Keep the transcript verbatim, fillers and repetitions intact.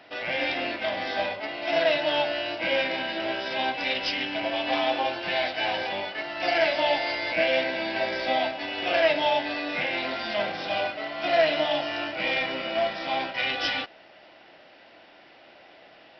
E non so, tremo, e non so che ci trovavamo che a caso. Tremo, e non so, tremo, e non so, tremo, e non so che ci